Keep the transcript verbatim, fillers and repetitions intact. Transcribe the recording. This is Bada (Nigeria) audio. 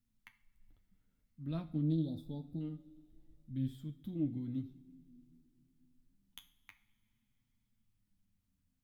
Blakuni laswaku bisutu ngguni.